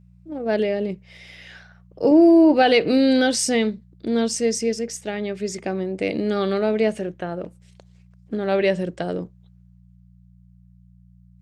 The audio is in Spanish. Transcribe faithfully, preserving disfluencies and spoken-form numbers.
Ah, vale, vale. Uh, vale, mm, no sé. No sé si es extraño físicamente. No, no lo habría acertado. No lo habría acertado.